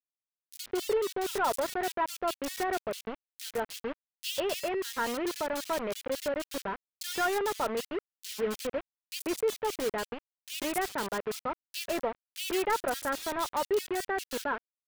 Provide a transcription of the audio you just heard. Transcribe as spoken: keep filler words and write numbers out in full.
ସୁପ୍ରିମକୋର୍ଟର ଅବସରପ୍ରାପ୍ତ ବିଚାରପତି ଜଷ୍ଟିସ୍ ଏ ଏମ୍ ଖାନୱିଲକରଙ୍କ ନେତୃତ୍ୱରେ ଥିବା ଚୟନ କମିଟି, ଯେଉଁଥିରେ ବିଶିଷ୍ଟ କ୍ରୀଡ଼ାବିତ୍, କ୍ରୀଡ଼ା ସାମ୍ବାଦିକ ଏବଂ କ୍ରୀଡ଼ା ପ୍ରଶାସନ ଅଭିଜ୍ଞତା ଥିବା